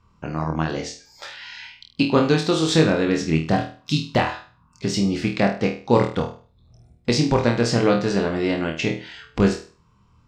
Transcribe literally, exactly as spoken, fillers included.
Lo normal es. Y cuando esto suceda debes gritar quita, que significa te corto. Es importante hacerlo antes de la medianoche, pues